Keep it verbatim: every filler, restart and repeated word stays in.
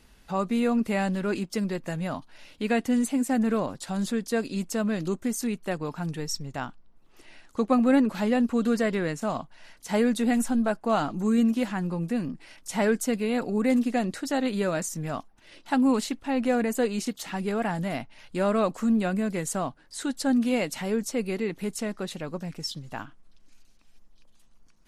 저비용 대안으로 입증됐다며 이 같은 생산으로 전술적 이점을 높일 수 있다고 강조했습니다. 국방부는 관련 보도자료에서 자율주행 선박과 무인기 항공 등 자율체계에 오랜 기간 투자를 이어왔으며 향후 십팔 개월에서 이십사 개월 안에 여러 군 영역에서 수천 개의 자율체계를 배치할 것이라고 밝혔습니다.